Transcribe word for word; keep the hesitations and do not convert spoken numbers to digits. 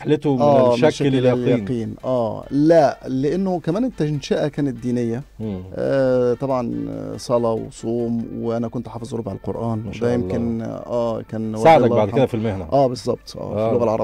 رحلته من آه الشك لليقين. اه لا، لانه كمان التنشئه كانت دينيه. آه طبعا صلاه وصوم، وانا كنت حافظ ربع القران، وده يمكن اه كان ساعدك بعد كده في المهنه. اه بالظبط، اه في اللغه العربيه.